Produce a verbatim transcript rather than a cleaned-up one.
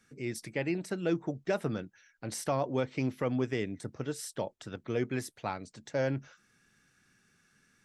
is to get into local government and start working from within to put a stop to the globalist plans to turn